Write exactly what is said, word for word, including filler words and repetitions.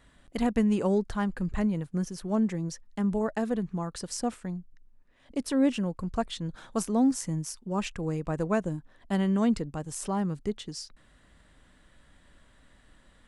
It had been the old-time companion of Missus Wanderings and bore evident marks of suffering. Its original complexion was long since washed away by the weather and anointed by the slime of ditches.